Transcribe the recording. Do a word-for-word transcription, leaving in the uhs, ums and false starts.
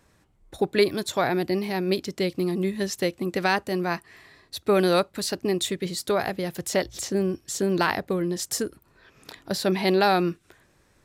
problemet, tror jeg, med den her mediedækning og nyhedsdækning, det var, at den var spundet op på sådan en type historie, vi har fortalt siden, siden lejrbålenes tid, og som handler om